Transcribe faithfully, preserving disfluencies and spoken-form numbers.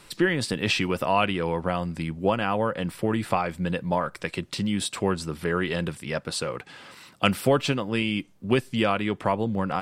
experienced an issue with audio around the one hour and forty-five minute mark that continues towards the very end of the episode. Unfortunately, with the audio problem, we're not